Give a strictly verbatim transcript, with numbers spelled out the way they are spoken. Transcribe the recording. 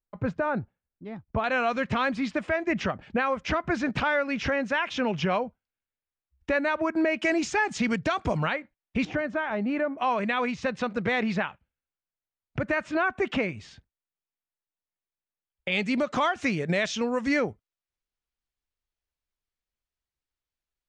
Trump has done. Yeah. But at other times, he's defended Trump. Now, if Trump is entirely transactional, Joe, then that wouldn't make any sense. He would dump him, right? He's trans. I need him. Oh, now he said something bad. He's out. But that's not the case. Andy McCarthy at National Review.